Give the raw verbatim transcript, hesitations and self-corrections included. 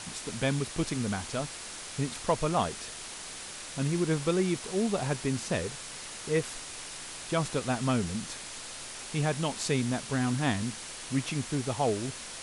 that Ben was putting the matter in its proper light, and he would have believed all that had been said if, just at that moment, he had not seen that brown hand reaching through the hole